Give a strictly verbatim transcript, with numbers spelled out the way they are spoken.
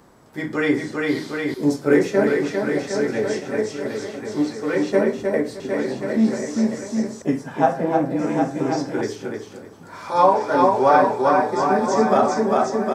We breathe, we breathe, breathe. Inspiration, expiration, inspiration, expiration. It's happening during inspiration. How and why? Why?